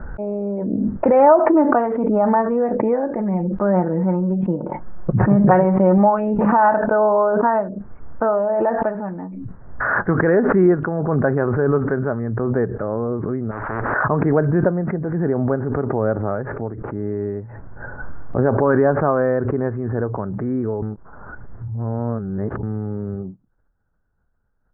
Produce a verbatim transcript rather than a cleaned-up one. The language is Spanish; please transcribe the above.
Eh, creo que me parecería más divertido tener el poder de ser invisible. Me parece muy harto, ¿sabes? Todo de las personas. ¿Tú crees? Sí, es como contagiarse de los pensamientos de todos. Uy, no sé. Aunque igual yo también siento que sería un buen superpoder, ¿sabes? Porque, o sea, podrías saber quién es sincero contigo. Oh, ne- mm,